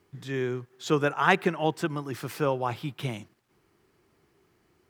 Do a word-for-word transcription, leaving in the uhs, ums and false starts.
do so that I can ultimately fulfill why he came.